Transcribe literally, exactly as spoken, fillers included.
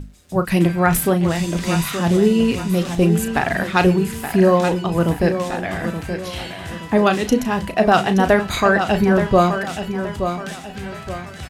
we're kind of wrestling with, okay, how do we make things better? How do we feel a little bit better? I wanted to talk about another part of your book, of your book, of your book.